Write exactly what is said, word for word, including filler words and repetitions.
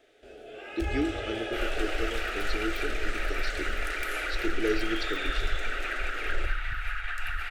The youth undertook a program of conservation in the castle, stabilizing its condition.